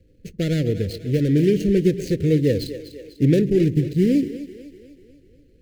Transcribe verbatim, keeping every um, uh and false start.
τους παράγοντες, για να μιλήσουμε για τις εκλογές. Οι μεν πολιτικοί